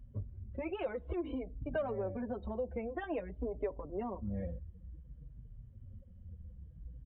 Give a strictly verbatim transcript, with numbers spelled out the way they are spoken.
되게 열심히 뛰더라고요. 네. 그래서 저도 굉장히 열심히 뛰었거든요. 네.